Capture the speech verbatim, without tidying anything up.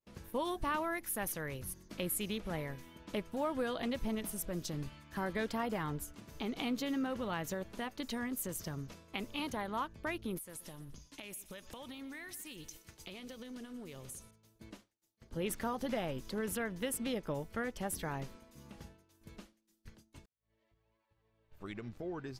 Full power accessories, a C D player, a four-wheel independent suspension, cargo tie-downs, an engine immobilizer theft deterrent system, an anti-lock braking system, a split folding rear seat, and aluminum wheels. Please call today to reserve this vehicle for a test drive. Freedom Ford is